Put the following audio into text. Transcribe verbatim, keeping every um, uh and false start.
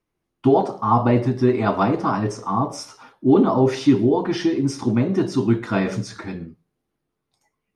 Dort arbeitete er weiter als Arzt, ohne auf chirurgische Instrumente zurückgreifen zu können.